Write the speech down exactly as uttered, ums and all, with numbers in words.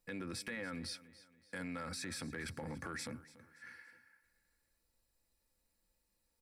into the stands and uh, see some baseball in person.